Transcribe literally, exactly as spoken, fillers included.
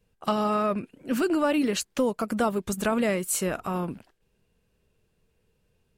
Вы говорили, что когда вы поздравляете